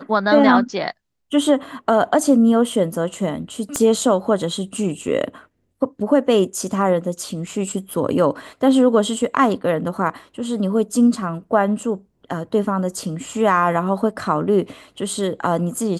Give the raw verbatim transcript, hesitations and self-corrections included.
我能对啊，了解。就是呃，而且你有选择权去接受或者是拒绝，会不会被其他人的情绪去左右？但是如果是去爱一个人的话，就是你会经常关注呃对方的情绪啊，然后会考虑就是呃你自己